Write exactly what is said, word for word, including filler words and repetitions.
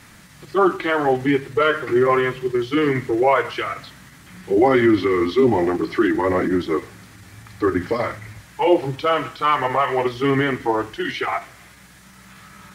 The third camera will be at the back of the audience with a zoom for wide shots. Well, why use a zoom on number three? Why not use a thirty-five? Oh, from time to time I might want to zoom in for a two-shot.